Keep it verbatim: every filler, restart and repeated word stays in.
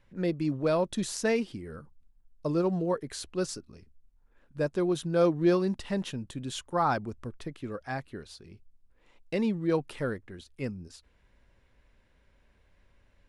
It may be well to say here, a little more explicitly, that there was no real intention to describe with particular accuracy any real characters in this